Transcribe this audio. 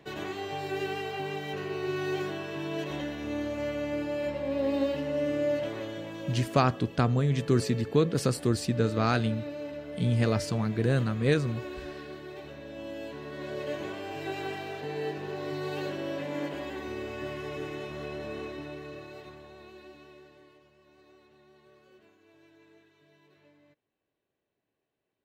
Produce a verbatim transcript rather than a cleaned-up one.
De fato, o tamanho de torcida e quanto essas torcidas valem em relação à grana mesmo,